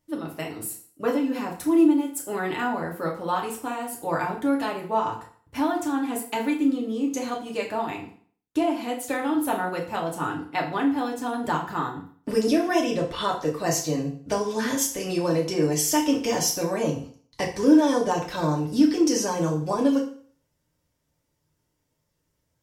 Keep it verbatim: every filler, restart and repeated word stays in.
rhythm of things. Whether you have twenty minutes or an hour for a Pilates class or outdoor guided walk, Peloton has everything you need to help you get going. Get a head start on summer with Peloton at one peloton dot com. When you're ready to pop the question, the last thing you want to do is second guess the ring. At Blue Nile dot com, you can design a one of a